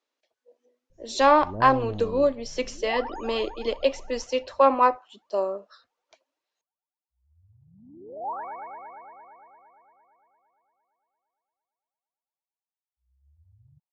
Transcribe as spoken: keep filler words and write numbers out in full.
Jean Amoudrot lui succède, mais il est expulsé trois mois plus tard.